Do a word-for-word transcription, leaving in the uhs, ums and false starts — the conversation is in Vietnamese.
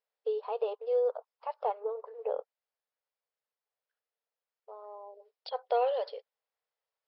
thì hãy đẹp như cách Thành Luân cũng được. Ờ, sắp tới rồi chị.